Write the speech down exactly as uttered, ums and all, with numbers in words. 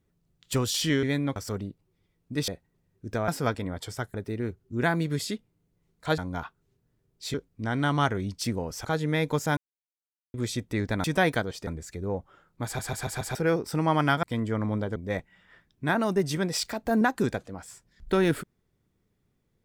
助手縁のかそりでして歌わすわけには著作されている恨み節梶さんがななまるいちごう坂地芽子さん節っていう歌の主題歌としてなんですけど、まあさささささそれをそのまま長現状の問題なのでなので自分で仕方なく歌ってますという